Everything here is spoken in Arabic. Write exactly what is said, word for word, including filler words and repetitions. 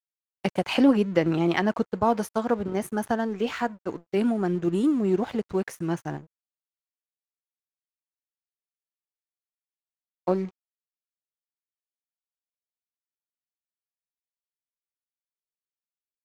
كانت حلوة جدًا، يعني أنا كنت باقعد أستغرب الناس مثلًا ليه حد قدّامه مندولين ويروح لتويكس مثلًا؟ قُل لي.